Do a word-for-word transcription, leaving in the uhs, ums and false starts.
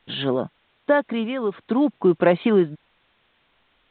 жила. Та кривела в трубку и просилась